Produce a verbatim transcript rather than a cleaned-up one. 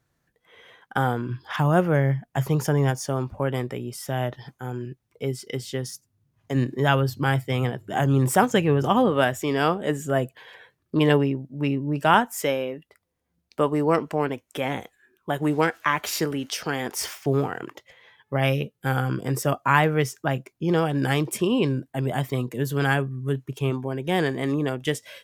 Um, however, I think something that's so important that you said um, is is just, and that was my thing. And I mean, it sounds like it was all of us. You know, it's like, you know, we we we got saved, but we weren't born again. Like we weren't actually transformed, right? Um, and so I was like, you know, at nineteen, I mean, I think it was when I was, became born again, and and you know, just